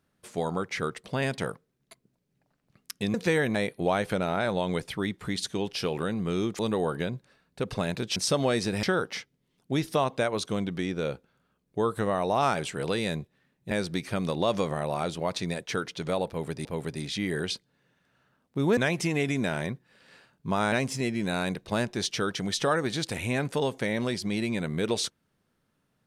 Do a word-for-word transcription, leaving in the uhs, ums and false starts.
former church planter. In there, my wife and I, along with three preschool children, moved to Oregon to plant a church. In some ways, it had a church. We thought that was going to be the work of our lives, really, and it has become the love of our lives, watching that church develop over the over these years. We went in nineteen eighty-nine, my nineteen eighty-nine, to plant this church, and we started with just a handful of families meeting in a middle school.